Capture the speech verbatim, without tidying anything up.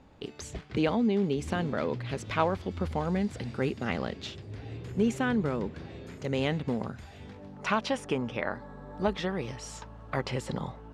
The all-new Nissan Rogue has powerful performance and great mileage. Nissan Rogue. Demand more. Tatcha Skincare. Luxurious. Artisanal.